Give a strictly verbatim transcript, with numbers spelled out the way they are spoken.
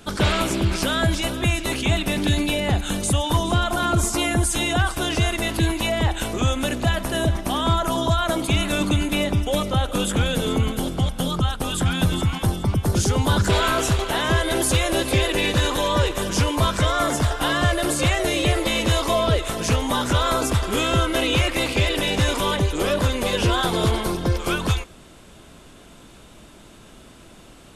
Жан жетпейді келбетіңе, сұлулардан сен сияқты жер бетінде. Өмір тәтті, аруларым тек өкінбе, бота көз күнім, бота көз күнім. Жұмбақ қыз, әнім сені тербейді ғой, жұмбақ қыз, әнім сені емдейді ғой, жұмбақ қыз, өмір екі келмейді ғой, өкінбе жаным.